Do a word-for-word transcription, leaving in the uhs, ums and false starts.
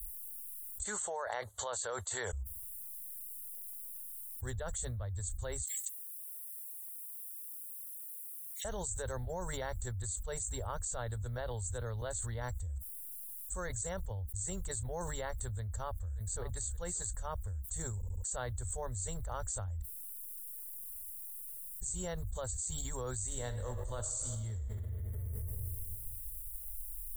two four A G plus O two. Reduction by displacement. Metals that are more reactive displace the oxide of the metals that are less reactive. For example, zinc is more reactive than copper, and so it displaces copper oxide to form zinc oxide. Zn plus C u O Z n O plus C u.